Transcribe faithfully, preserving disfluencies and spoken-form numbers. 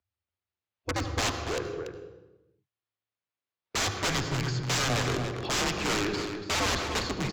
What is Backbred? Backbred is an experimental, highly curious,